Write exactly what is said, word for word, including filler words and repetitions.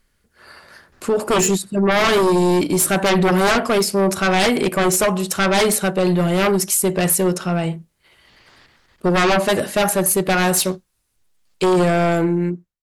pour que justement ils, ils se rappellent de rien quand ils sont au travail et quand ils sortent du travail, ils se rappellent de rien de ce qui s'est passé au travail. Pour vraiment fait- faire cette séparation. Et, euh,